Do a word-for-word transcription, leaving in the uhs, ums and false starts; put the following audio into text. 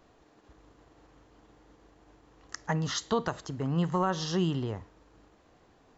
они что то в тебя не вложили